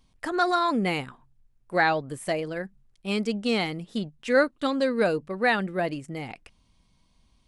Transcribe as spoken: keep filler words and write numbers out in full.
"Come along now," growled the sailor, and again he jerked on the rope around Ruddy's neck.